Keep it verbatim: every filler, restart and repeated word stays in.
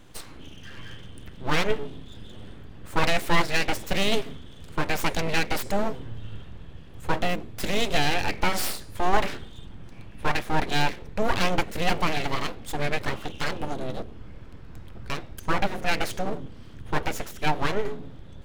one, for the first nya it is three, for the second nya it is two, for the three nya it is four, for the four nya two and the three upon eleven, so we will conflict that. Okay, for the fifth nya it is two, for the sixth nya one,